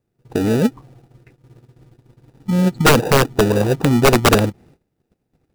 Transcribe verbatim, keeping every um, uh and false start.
Do you? That's about half the way. I think that's bad.